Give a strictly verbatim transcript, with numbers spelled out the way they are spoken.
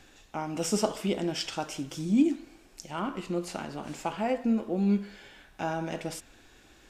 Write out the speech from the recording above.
Ähm, das ist auch wie eine Strategie. Ja, ich nutze also ein Verhalten, um ähm, etwas